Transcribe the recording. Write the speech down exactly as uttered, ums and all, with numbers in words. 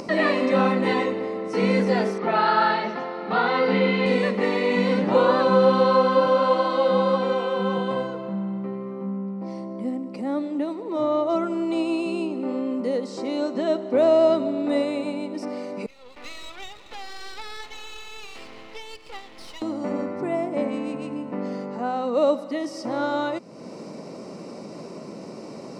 In your name, Jesus Christ, my living hope. Dan come the morning, the shield of promise. He'll be reminding, they can't you pray, how of the sun.